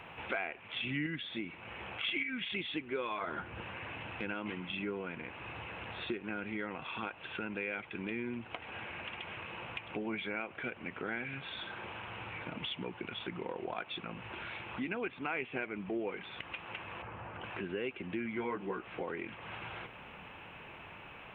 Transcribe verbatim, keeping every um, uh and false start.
fat, juicy, juicy cigar, and I'm enjoying it. Sitting out here on a hot Sunday afternoon, boys are out cutting the grass, and I'm smoking a cigar watching them. You know, it's nice having boys, because they can do yard work for you.